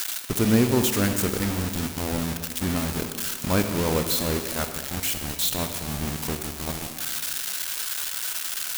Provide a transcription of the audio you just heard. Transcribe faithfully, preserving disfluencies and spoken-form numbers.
But the naval strength of England and Holland united might well excite apprehension at Stockholm and Copenhagen.